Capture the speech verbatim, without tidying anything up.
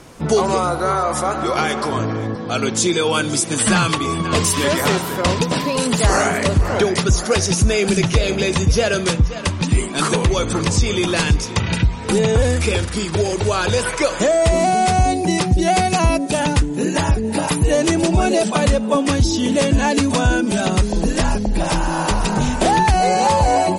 Boom. Oh my God, fuck. Yo, Icon. Hello, Chile one, Mister Zombie. Right. Dopest, freshest name in the game, ladies and gentlemen. And the boy from Chile land. Yeah. Can't be worldwide, let's go. Hey, Nipielaka. Laka. Teni mumone pale pomo Chile nani wamya. Laka. Hey.